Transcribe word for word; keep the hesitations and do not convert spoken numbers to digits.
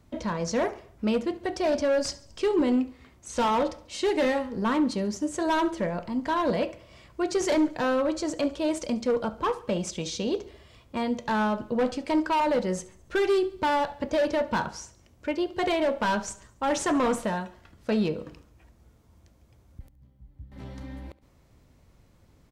appetizer made with potatoes, cumin, salt, sugar, lime juice, and cilantro and garlic, which is in uh, which is encased into a puff pastry sheet, and uh, what you can call it is pretty pu potato puffs, pretty potato puffs or samosa for you.